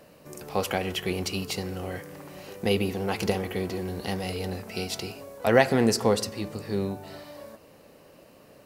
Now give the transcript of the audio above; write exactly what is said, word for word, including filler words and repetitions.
a postgraduate degree in teaching, or maybe even an academic route doing an M A and a PhD. I recommend this course to people who